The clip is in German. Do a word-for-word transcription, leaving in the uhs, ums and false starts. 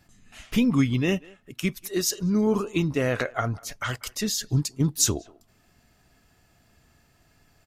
Pinguine gibt es nur in der Antarktis und im Zoo.